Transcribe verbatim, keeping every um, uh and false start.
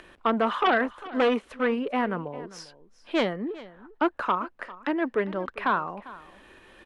On the hearth lay three animals, hen, a cock, and a brindled cow.